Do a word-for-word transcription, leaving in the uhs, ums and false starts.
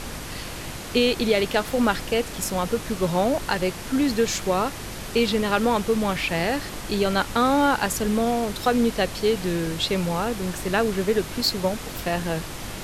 Et il y a les Carrefour Market qui sont un peu plus grands, avec plus de choix et généralement un peu moins cher. Et il y en a un à seulement trois minutes à pied de chez moi, donc c'est là où je vais le plus souvent pour faire